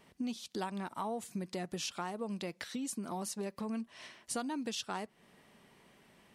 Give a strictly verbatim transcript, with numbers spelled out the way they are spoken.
nicht lange auf mit der Beschreibung der Krisenauswirkungen, sondern beschreibt